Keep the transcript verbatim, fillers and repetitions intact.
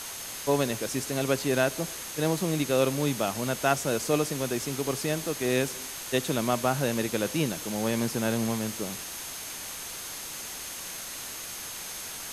jóvenes que asisten al bachillerato, tenemos un indicador muy bajo, una tasa de solo cincuenta y cinco por ciento, que es de hecho la más baja de América Latina, como voy a mencionar en un momento.